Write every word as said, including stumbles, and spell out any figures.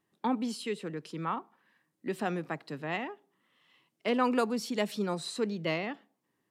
ambitieux sur le climat, le fameux pacte vert. Elle englobe aussi la finance solidaire,